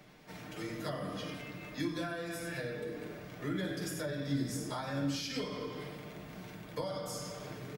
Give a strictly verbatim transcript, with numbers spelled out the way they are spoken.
to encourage you. You guys had brilliantest ideas, I am sure, but